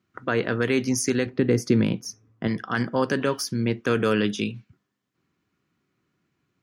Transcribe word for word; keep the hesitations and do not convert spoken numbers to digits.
by averaging selected estimates, an unorthodox methodology.